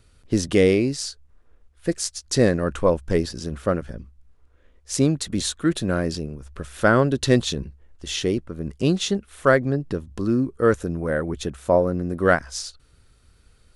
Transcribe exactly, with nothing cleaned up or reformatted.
His gaze, fixed ten or twelve paces in front of him, seemed to be scrutinizing with profound attention the shape of an ancient fragment of blue earthenware which had fallen in the grass.